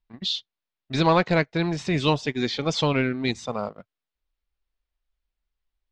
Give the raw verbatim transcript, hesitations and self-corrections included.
Miş. Bizim ana karakterimiz ise yüz on sekiz yaşında son ölümlü insan abi.